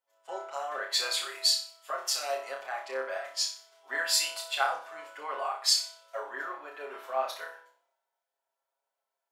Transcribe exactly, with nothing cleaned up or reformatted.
Full power accessories, front side impact airbags, rear seat child-proof door locks, a rear window defroster,